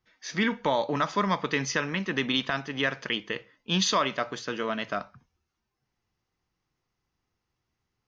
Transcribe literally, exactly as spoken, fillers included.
Sviluppò una forma potenzialmente debilitante di artrite, insolita a questa giovane età.